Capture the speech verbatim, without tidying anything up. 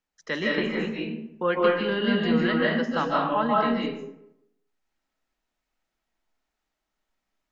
delicacy, particularly during the summer holidays.